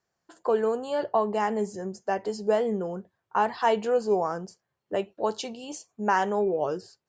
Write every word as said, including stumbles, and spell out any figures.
Colonial organisms that is well known are hydrozoans, like Portuguese man-o-wars.